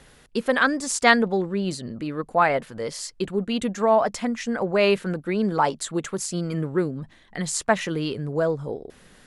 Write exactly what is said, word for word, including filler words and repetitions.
If an understandable reason be required for this, it would be to draw attention away from the green lights which were seen in the room, and especially in the well hole.